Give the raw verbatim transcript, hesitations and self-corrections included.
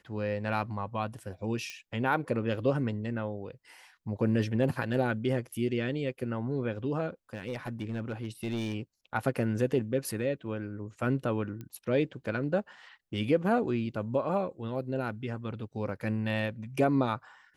ونلعب مع بعض في الحوش. اي نعم كانوا بياخدوها مننا و... وما كناش بنلحق نلعب بيها كتير يعني، لكن هم بياخدوها كان اي حد فينا بيروح يشتري، عارفه كان زيت البيبسي ديت والفانتا والسبرايت والكلام ده، بيجيبها ويطبقها ونقعد نلعب بيها برضو كوره. كان آه، بتجمع